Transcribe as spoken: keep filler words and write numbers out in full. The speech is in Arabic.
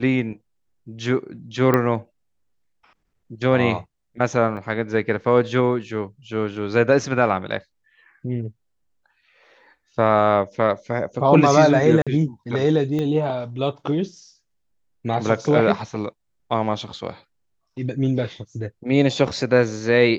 لين، جو جورنو، جوني اه. مثلا، حاجات زي كده. فهو جو جو جو جو زي ده اسم دلع من الاخر. مم. ف... ف... ف... فكل فهم بقى سيزون بيبقى العيلة فيه شخص دي مختلف. العيلة دي ليها بلاد كيرس مع شخص بلاك آه، واحد. حصل اه مع شخص واحد. يبقى مين بقى الشخص ده؟ مين الشخص ده ازاي؟